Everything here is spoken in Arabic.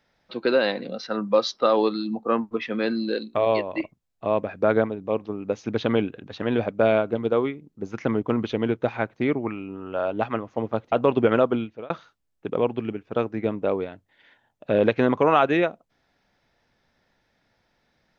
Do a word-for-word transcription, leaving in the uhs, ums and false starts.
وكده يعني مثلا الباستا والمكرونه بالبشاميل الحاجات اه. دي. اه بحبها جامد برضو، بس البشاميل البشاميل اللي بحبها جامد قوي، بالذات لما يكون البشاميل بتاعها كتير واللحمه المفرومه فيها كتير. ساعات برضو بيعملوها بالفراخ، تبقى برضو اللي بالفراخ دي جامده قوي يعني. آه لكن المكرونه العاديه